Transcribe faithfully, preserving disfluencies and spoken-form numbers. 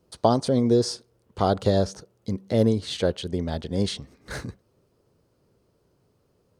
sponsoring this podcast in any stretch of the imagination.